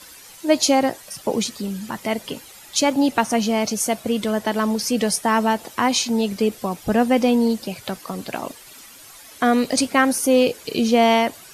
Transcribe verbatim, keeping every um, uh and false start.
Večer s použitím baterky. Černí pasažéři se prý do letadla musí dostávat až někdy po provedení těchto kontrol. Um, říkám si, že